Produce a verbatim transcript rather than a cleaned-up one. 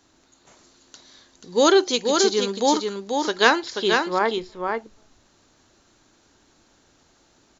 Город Екатеринбург, цыганские свадьбы.